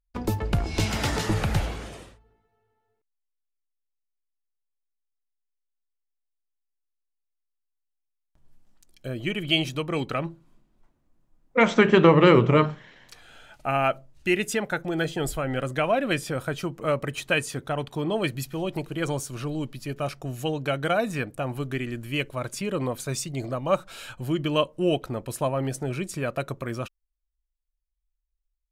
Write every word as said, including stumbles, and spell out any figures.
Юрий Евгеньевич, доброе утро. Здравствуйте, доброе утро. А, перед тем, как мы начнем с вами разговаривать, хочу а, прочитать короткую новость. Беспилотник врезался в жилую пятиэтажку в Волгограде. Там выгорели две квартиры, но в соседних домах выбило окна. По словам местных жителей, атака произошла